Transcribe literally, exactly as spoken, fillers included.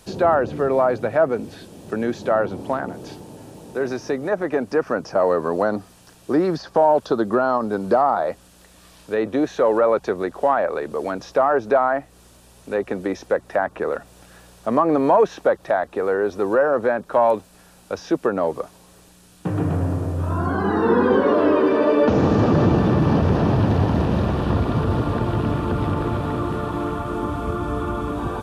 Stars fertilize the heavens for new stars and planets. There's a significant difference, however. When leaves fall to the ground and die, they do so relatively quietly, but when stars die, they can be spectacular. Among the most spectacular is the rare event called a supernova.